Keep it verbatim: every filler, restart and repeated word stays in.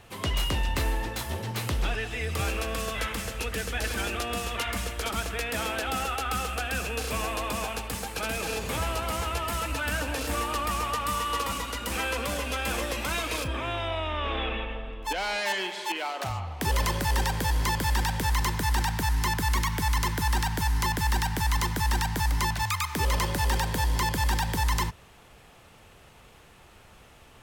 अरे दीवानो मुझे पहचानो, कहाँ से आया मैं हूँ कौन, मैं हूँ कौन, मैं हूँ कौन, मैं हूँ मैं हूँ मैं हूँ कौन। जय सिया राम।